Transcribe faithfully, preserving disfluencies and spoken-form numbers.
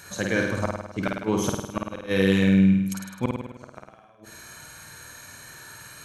Sé que después practicar uso, ¿no? Eh,